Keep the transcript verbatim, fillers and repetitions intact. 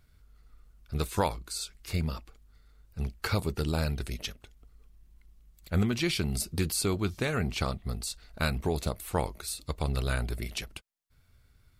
And the frogs came up and covered the land of Egypt. And the magicians did so with their enchantments, and brought up frogs upon the land of Egypt.